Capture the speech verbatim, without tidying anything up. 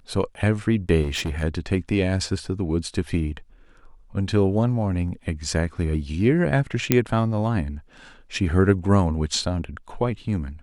So every day she had to take the asses to the woods to feed, until one morning, exactly a year after she had found the lion, she heard a groan which sounded quite human.